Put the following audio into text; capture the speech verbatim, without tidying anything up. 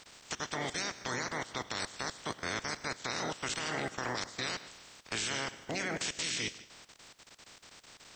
to ja mam to tato, całą szczególną informację, że nie wiem czy dzisiaj